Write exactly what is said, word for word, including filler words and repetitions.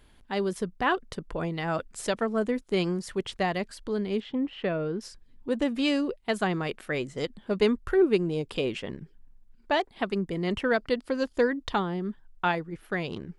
I was about to point out several other things which that explanation shows, with a view, as I might phrase it, of improving the occasion. But having been interrupted for the third time, I refrain.